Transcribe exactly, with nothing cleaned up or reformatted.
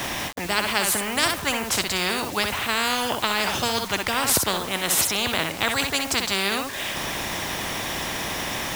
That has nothing to do with how I hold the gospel in esteem and everything to do